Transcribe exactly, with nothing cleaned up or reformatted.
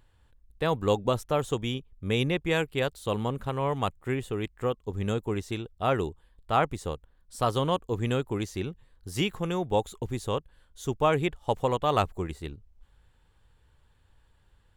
তেওঁ ব্লকবাষ্টাৰ ছবি মেইনে প্যাৰ কিয়াত ছলমান খানৰ মাতৃৰ চৰিত্ৰত অভিনয় কৰিছিল আৰু তাৰ পিছত সাজনত অভিনয় কৰিছিল, যিখনেও বক্স অফিচত ছুপাৰহিট সফলতা লাভ কৰিছিল।